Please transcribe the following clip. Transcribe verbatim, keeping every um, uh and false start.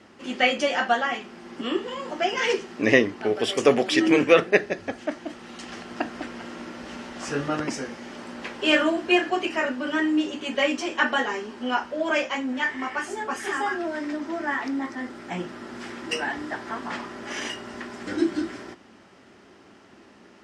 Kita ijay abalay. Hmm, obay nga. Neng, focus ko to buksit mo na. Selma nang say. Irumpir ko ti karbangan mi iti dayjay abalay nga uray anyak mapaspasa. Ano buraan na ka? Ay, buraan na ka.